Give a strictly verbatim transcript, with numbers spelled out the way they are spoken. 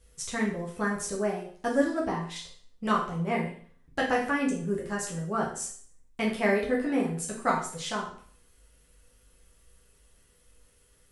Turnbull flounced away, a little abashed, not by Mary, but by finding who the customer was, and carried her commands across the shop.